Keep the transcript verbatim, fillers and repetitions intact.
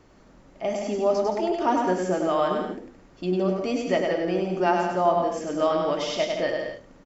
As he was walking past the salon, he noticed that the main glass door of the salon was shattered.